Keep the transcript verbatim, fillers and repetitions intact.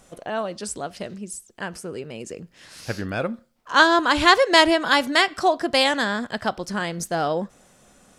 Oh, I just loved him. He's absolutely amazing. Have you met him? Um, I haven't met him. I've met Colt Cabana a couple times, though.